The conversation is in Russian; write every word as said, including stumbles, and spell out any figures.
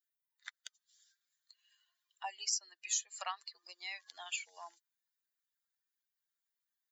алиса напиши франки угоняют нашу лампу